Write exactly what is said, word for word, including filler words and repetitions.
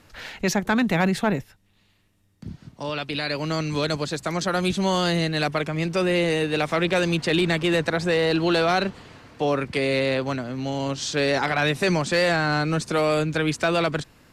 Exactamente, Gary Suárez. Hola Pilar, Egunon. Bueno, pues estamos ahora mismo en el aparcamiento de, de la fábrica de Michelin, aquí detrás del Boulevard, porque bueno, hemos eh, agradecemos eh, a nuestro entrevistado, a la persona